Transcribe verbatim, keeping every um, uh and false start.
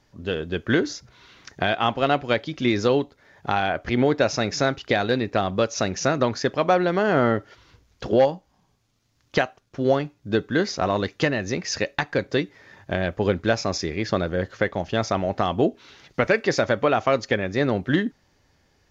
de, de plus, euh, en prenant pour acquis que les autres, euh, Primo est à cinq cents puis Carlin est en bas de cinq cents. Donc, c'est probablement un trois, quatre points de plus. Alors, le Canadien qui serait à côté euh, pour une place en série si on avait fait confiance à Montembeault. Peut-être que ça ne fait pas l'affaire du Canadien non plus.